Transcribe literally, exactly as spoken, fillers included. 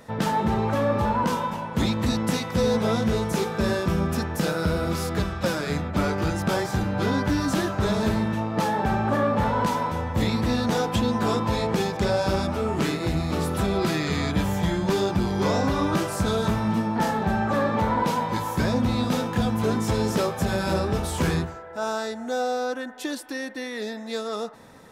We could take them on and take them to task at night. Burglar spice and burgers at night. Vegan option complete with memories. Too late if you wanna wallow in sun. If anyone confronts us, I'll tell them straight, I'm not interested in your